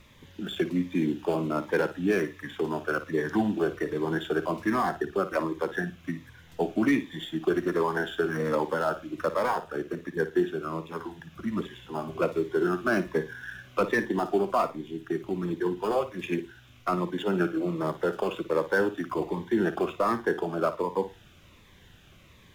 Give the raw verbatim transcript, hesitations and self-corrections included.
seguiti con terapie che sono terapie lunghe che devono essere continuate. Poi abbiamo i pazienti oculistici, quelli che devono essere operati di cataratta, i tempi di attesa erano già lunghi prima, si sono allungati ulteriormente, pazienti maculopatici che come gli oncologici hanno bisogno di un percorso terapeutico continuo e costante come da protocollo